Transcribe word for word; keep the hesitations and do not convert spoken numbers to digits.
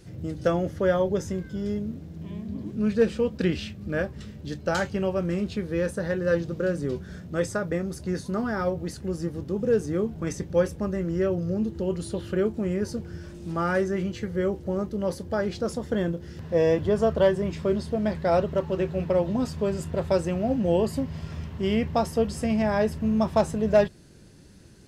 Então foi algo assim que uhum. nos deixou triste, né? De estar aqui novamente e ver essa realidade do Brasil. Nós sabemos que isso não é algo exclusivo do Brasil. Com esse pós-pandemia, o mundo todo sofreu com isso, mas a gente vê o quanto o nosso país está sofrendo. É, dias atrás a gente foi no supermercado para poder comprar algumas coisas para fazer um almoço e passou de cem reais com uma facilidade.